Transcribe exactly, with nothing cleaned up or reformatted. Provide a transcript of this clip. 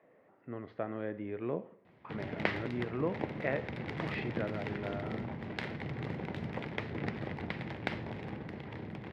non sta a noi a dirlo, a me a dirlo, è uscita dal